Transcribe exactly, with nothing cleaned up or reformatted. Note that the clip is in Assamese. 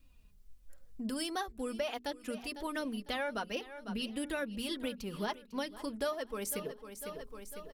দুই মাহ পূৰ্বে এটা ত্ৰুটিপূৰ্ণ মিটাৰৰ বাবে বিদ্যুৎৰ বিল বৃদ্ধি হোৱাত মই ক্ষুব্ধ হৈ পৰিছিলোঁ।